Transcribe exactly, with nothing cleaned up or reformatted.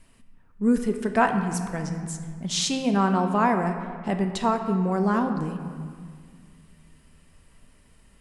Ruth had forgotten his presence, and she and Aunt Elvira had been talking more loudly.